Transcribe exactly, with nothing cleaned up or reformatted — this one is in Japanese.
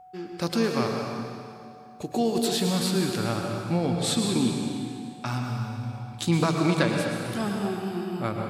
例えばここを映します言うたらもうすぐにあの金箔みたいにさ、あの